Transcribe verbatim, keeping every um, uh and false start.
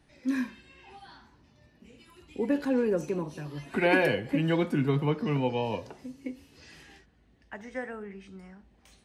오백 칼로리 넘게 먹었다고. 그래, 그린 요거트를 그만큼을 먹어. 아주 잘 어울리시네요.